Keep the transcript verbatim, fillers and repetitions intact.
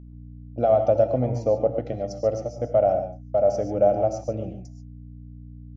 La batalla comenzó por pequeñas fuerzas separadas para asegurar las colinas.